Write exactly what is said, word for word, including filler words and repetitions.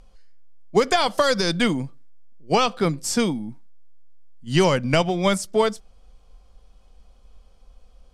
Without further ado, welcome to your number one sports